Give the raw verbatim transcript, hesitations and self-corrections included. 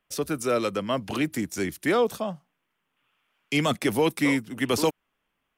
לעשות את זה על אדמה בריטית, זה הפתיע אותך? עם עקבות, כי, כי בסוף